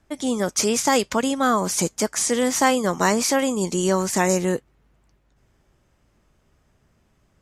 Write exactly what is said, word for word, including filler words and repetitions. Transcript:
エネルギーの小さいポリマーを接着する際の前処理に利用される。